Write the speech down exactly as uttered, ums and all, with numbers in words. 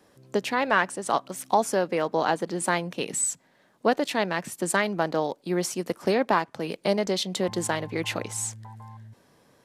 The TriMax is also available as a design case. With the TriMax design bundle, you receive the clear backplate in addition to a design of your choice.